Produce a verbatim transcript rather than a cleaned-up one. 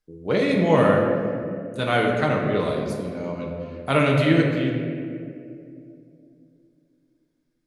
Way more than I would kind of realize, you know, and I don't know, do you do you